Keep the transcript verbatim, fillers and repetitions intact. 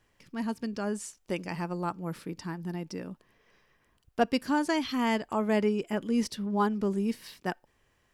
My husband does think I have a lot more free time than I do. But because I had already at least one belief that